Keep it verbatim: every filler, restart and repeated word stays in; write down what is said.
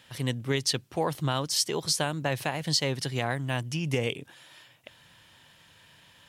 In het Britse Portsmouth stilgestaan bij vijfenzeventig jaar na D-Day.